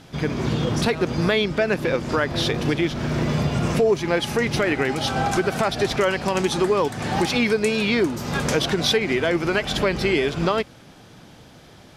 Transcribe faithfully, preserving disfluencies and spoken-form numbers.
Can take the main benefit of Brexit, which is forging those free trade agreements with the fastest growing economies of the world, which even the E U has conceded over the next twenty years. Nine